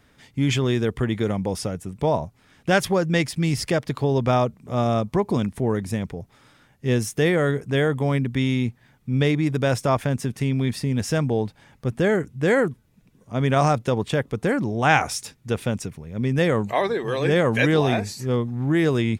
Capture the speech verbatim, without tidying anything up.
Usually they're pretty good on both sides of the ball. That's what makes me skeptical about uh, Brooklyn, for example, is they are they're going to be maybe the best offensive team we've seen assembled, but they're they're I mean, I'll have to double check, but they're last defensively. I mean, they are. Are they really? They are Dead really, uh, really